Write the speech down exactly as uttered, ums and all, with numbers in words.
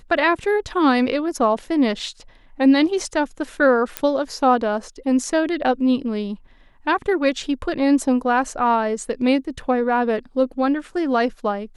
But after a time it was all finished, and then he stuffed the fur full of sawdust and sewed it up neatly, after which he put in some glass eyes that made the toy rabbit look wonderfully lifelike.